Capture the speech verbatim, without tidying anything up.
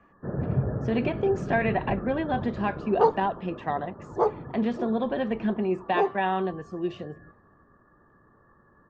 So to get things started, I'd really love to talk to you about Paytronix and just a little bit of the company's background and the solutions